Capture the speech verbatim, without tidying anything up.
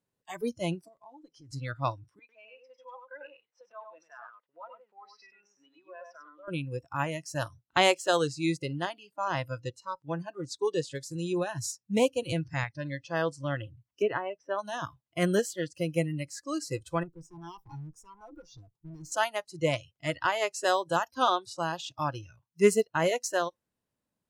everything for all the kids in your home. Pre-K to twelfth grade. So don't miss out. One in four students in the U S are learning with I X L. I X L is used in ninety-five of the top one hundred school districts in the U S. Make an impact on your child's learning. Get I X L now. And listeners can get an exclusive twenty percent off I X L membership when you sign up today at I X L dot com slash audio. Visit I X L